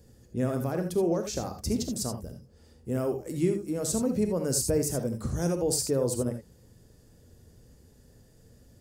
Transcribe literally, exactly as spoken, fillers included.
You know, invite them to a workshop. Teach them something. You know, you you know, so many people in this space have incredible skills when it